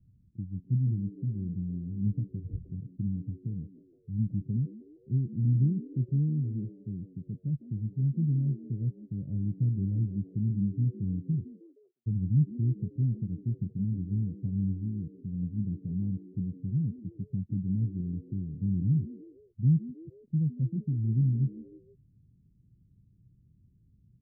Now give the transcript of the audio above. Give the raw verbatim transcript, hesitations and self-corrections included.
je produis des études dans non pas que ce soit absolument parfait, mais vous me comprenez. Et l'idée, c'est que ce, ce podcast, je trouve un peu dommage qu'il reste à l'état de live disponible uniquement sur YouTube. J'aimerais bien que ça peut intéresser simplement des gens parmi vous qui ont envie d'un format un petit peu différent et que c'est un peu dommage de le laisser dans les langues. Donc, ce qui va se passer, c'est que vous avez une liste